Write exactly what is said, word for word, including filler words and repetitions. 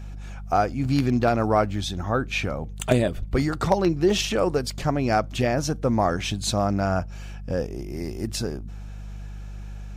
Uh, you've even done a Rogers and Hart show. I have. But you're calling this show that's coming up Jazz at the Marsh. It's on, uh, uh, it's a...